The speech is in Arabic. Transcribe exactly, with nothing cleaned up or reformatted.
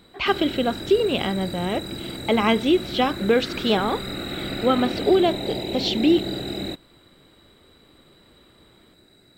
المتحف الفلسطيني آنذاك العزيز جاك بيرسكيان ومسؤولة تشبيك